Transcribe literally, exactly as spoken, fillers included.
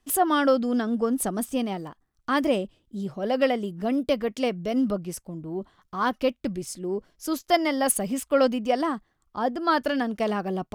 ಕೆಲ್ಸ ಮಾಡೋದು ನಂಗೊಂದ್ ಸಮಸ್ಯೆನೇ ಅಲ್ಲ, ಆದ್ರೆ ಈ ಹೊಲಗಳಲ್ಲಿ ಗಂಟೆಗಟ್ಲೆ ಬೆನ್ನ್ ಬಗ್ಗಿಸ್ಕೊಂಡು, ಆ ಕೆಟ್ಟ್ ಬಿಸ್ಲು, ಸುಸ್ತನ್ನೆಲ್ಲ ಸಹಿಸ್ಕೊಳೋದಿದ್ಯಲ್ಲ ಅದ್ ಮಾತ್ರ ನನ್ ಕೈಲಾಗಲ್ಲಪ್ಪ.